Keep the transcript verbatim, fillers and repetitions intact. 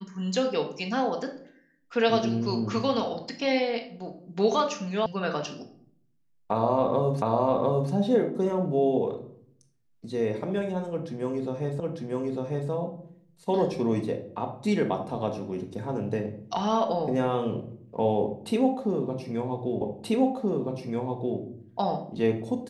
본 적이 없긴 하거든? 그래가지고 그, 음, 그거는 어떻게, 뭐, 뭐가 중요한 궁금해가지고. 아, 어, 아, 어, 사실 그냥 뭐 이제 한 명이 하는 걸 두 명이서 해서 두 명이서 해서 서로 응. 주로 이제 앞뒤를 맡아가지고 이렇게 하는데 아, 어, 그냥 어 팀워크가 중요하고 팀워크가 중요하고 어. 이제 코트